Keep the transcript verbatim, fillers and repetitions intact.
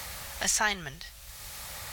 Assignment.